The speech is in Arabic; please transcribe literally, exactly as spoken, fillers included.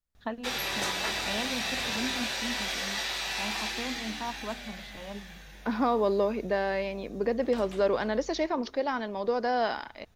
خلت عيال يحسوا بينهم فيها كمان. يعني حرفيا بينفعوا اخواتها مش عيالهم. اه والله ده يعني بجد بيهزروا. انا لسه شايفه مشكله عن الموضوع ده